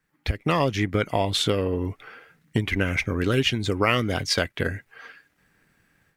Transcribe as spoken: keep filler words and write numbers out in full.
technology, but also international relations around that sector.